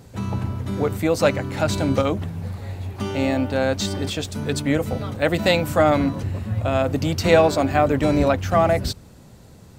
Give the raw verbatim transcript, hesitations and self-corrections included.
What feels like a custom boat, and uh, it's, it's just, it's beautiful. Everything from uh, the details on how they're doing the electronics,